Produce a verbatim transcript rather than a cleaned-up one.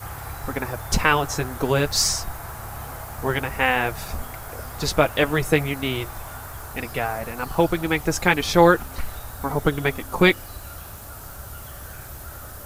We're going to have talents and glyphs. We're going to have just about everything you need in a guide. And I'm hoping to make this kind of short. We're hoping to make it quick.